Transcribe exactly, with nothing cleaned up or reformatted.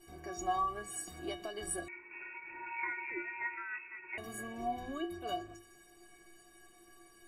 Dicas novas e atualizando. Temos muitos planos.